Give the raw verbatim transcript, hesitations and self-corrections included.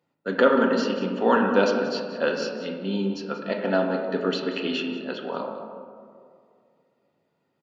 The government is seeking foreign investments as a means of economic diversification as well.